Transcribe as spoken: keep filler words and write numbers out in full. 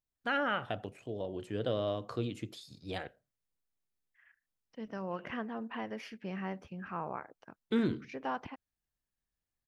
那还不错，我觉得可以去体验。对的，我看他们拍的视频还挺好玩儿的，不嗯。知道太